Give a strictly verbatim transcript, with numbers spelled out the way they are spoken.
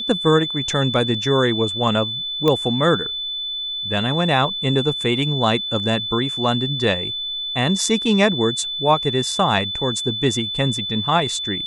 The verdict returned by the jury was one of willful murder. Then I went out into the fading light of that brief London day, and, seeking Edwards, walked at his side towards the busy Kensington High Street.